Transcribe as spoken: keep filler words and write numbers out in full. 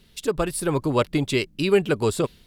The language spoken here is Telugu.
నిర్దిష్ట పరిశ్రమకు వర్తించే ఈవెంట్ల కోసం